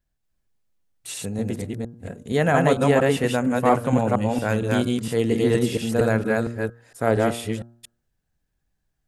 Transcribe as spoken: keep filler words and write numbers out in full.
İşte ne bileyim. Yine ama diğer şeyden ben farkım olmuyor. Yani bir şeyle iletişimdeler de sadece